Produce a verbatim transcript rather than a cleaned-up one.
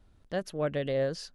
That's what it is.